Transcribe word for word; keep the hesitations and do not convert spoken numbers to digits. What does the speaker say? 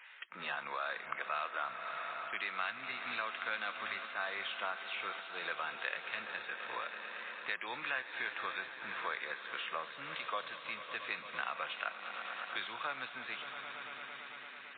Januar in Gewahrsam. Zu dem Mann liegen laut Kölner Polizei staatsschutzrelevante Erkenntnisse vor. Der Dom bleibt für Touristen vorerst geschlossen, die Gottesdienste finden aber statt. Besucher müssen sich